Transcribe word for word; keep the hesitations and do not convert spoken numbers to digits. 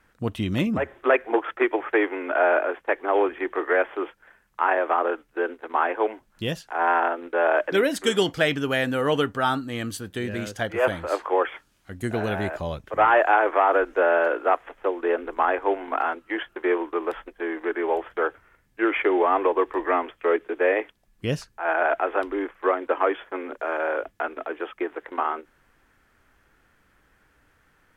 What do you mean? Like like most people, Stephen, uh, as technology progresses, I have added into my home. Yes. And uh, there is Google Play, by the way, and there are other brand names that do yeah. these type yes, of things. Yes, of course. Or Google, whatever uh, you call it. But I, I've added uh, that facility into my home and used to be able to listen to Radio Ulster, your show and other programmes throughout the day. Yes. Uh, as I moved around the house and uh, and I just gave the command